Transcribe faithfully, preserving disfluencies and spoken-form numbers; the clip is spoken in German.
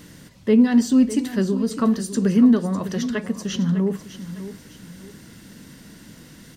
Wegen eines Suizidversuches kommt es zu Behinderung auf der Strecke zwischen Hannover